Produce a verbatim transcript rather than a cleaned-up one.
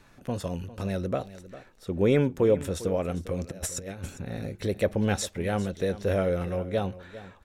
på en sån paneldebatt. Så gå in på jobbfestivalen punkt se, klicka på mässprogrammet, det är till höger om loggan